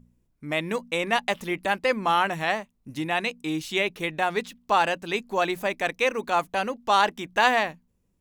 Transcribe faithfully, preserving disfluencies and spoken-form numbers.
ਮੈਨੂੰ ਇਨ੍ਹਾਂ ਐਥਲੀਟਾਂ 'ਤੇ ਮਾਣ ਹੈ ਜਿਨ੍ਹਾਂ ਨੇ ਏਸ਼ੀਆਈ ਖੇਡਾਂ ਵਿੱਚ ਭਾਰਤ ਲਈ ਕੁਆਲੀਫਾਈ ਕਰਕੇ ਰੁਕਾਵਟਾਂ ਨੂੰ ਪਾਰ ਕੀਤਾ ਹੈ।